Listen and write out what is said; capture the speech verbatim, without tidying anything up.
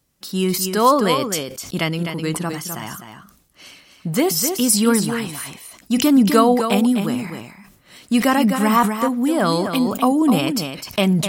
You stole it 이라는 곡을 들어봤어요. This is your life. You can go anywhere. You gotta grab the wheel and own it and